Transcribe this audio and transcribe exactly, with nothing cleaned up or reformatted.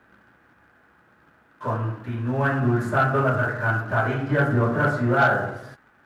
Continúa endulzando las alcantarillas de otras ciudades.